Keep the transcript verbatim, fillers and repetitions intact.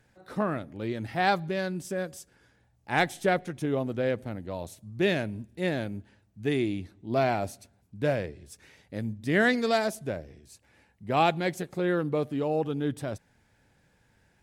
currently, and have been since Acts chapter two on the day of Pentecost, been in the last days. And during the last days, God makes it clear in both the Old and New Testament